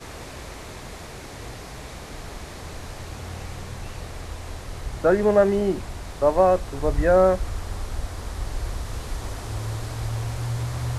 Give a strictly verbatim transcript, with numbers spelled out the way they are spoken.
Salut mon ami, ça va, tout va bien?